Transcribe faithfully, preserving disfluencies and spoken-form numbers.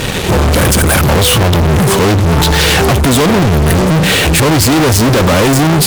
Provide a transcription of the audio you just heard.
weil es eine Herausforderung und Folgen und auch besonderen Momenten. Ich hoffe, ich sehe, dass Sie dabei sind